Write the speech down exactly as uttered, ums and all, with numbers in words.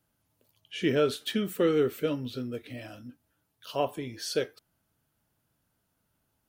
She has two further films in the can, Coffee six.